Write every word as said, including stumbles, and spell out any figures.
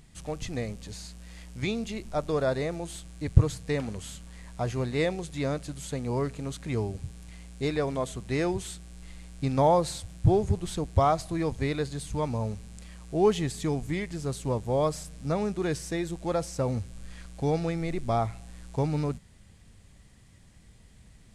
os continentes. Vinde, adoraremos e prostemo-nos, ajoelhemos diante do Senhor que nos criou. Ele é o nosso Deus, e nós, povo do seu pasto e ovelhas de sua mão. Hoje, se ouvirdes a sua voz, não endureceis o coração, como em Meribá, como no